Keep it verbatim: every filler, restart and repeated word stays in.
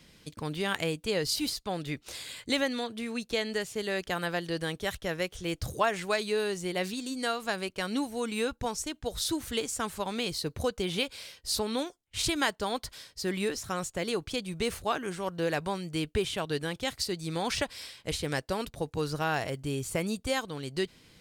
de conduire a été suspendu. L'événement du week-end, c'est le carnaval de Dunkerque avec les Trois Joyeuses et la ville innove avec un nouveau lieu pensé pour souffler, s'informer et se protéger. Son nom, Chez ma tante. Ce lieu sera installé au pied du Beffroi le jour de la bande des pêcheurs de Dunkerque ce dimanche. Chez ma tante proposera des sanitaires dont les deux